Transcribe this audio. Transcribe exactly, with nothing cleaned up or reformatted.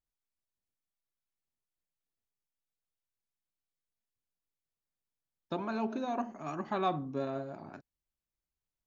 طب ما لو كده اروح اروح العب.